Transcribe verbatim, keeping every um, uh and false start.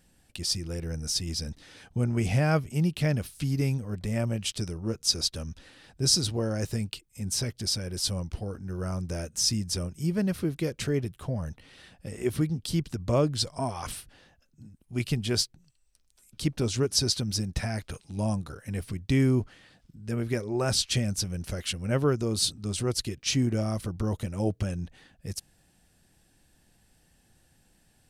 you see later in the season. When we have any kind of feeding or damage to the root system, this is where I think insecticide is so important around that seed zone. Even if we've got traded corn, if we can keep the bugs off, we can just keep those root systems intact longer. And if we do, then we've got less chance of infection. Whenever those, those roots get chewed off or broken open, it's